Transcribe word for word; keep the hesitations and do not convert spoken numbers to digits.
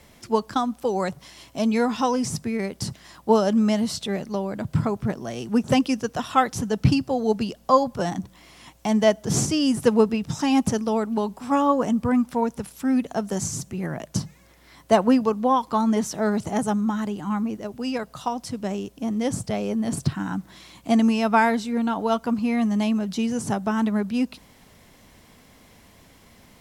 will come forth and your Holy Spirit will administer it, Lord, appropriately. We thank you that the hearts of the people will be open and that the seeds that will be planted, Lord, will grow and bring forth the fruit of the Spirit. That we would walk on this earth as a mighty army, that we are called to be in this day, in this time. Enemy of ours, you are not welcome here. In the name of Jesus, I bind and rebuke you.